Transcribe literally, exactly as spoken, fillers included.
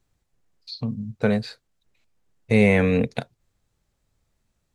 Son tres. Em,